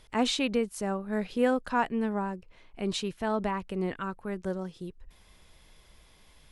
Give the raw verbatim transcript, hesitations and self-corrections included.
As she did so, her heel caught in the rug, and she fell back in an awkward little heap.